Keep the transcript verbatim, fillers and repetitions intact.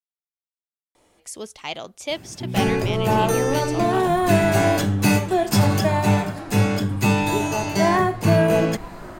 Was titled Tips to Better Managing Your Mental Health.